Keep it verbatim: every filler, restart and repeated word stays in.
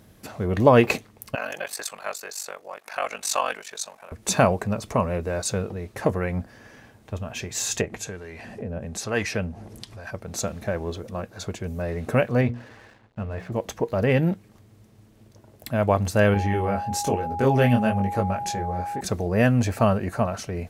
we would like. And notice this one has this uh, white powder inside, which is some kind of talc, and that's primarily there so that the covering doesn't actually stick to the inner insulation. There have been certain cables like this which have been made incorrectly, and they forgot to put that in. Uh, what happens there is you uh, install it in the building, and then when you come back to uh, fix up all the ends, you find that you can't actually